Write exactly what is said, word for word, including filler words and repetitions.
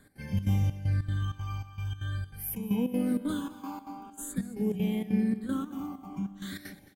Four walls, a window,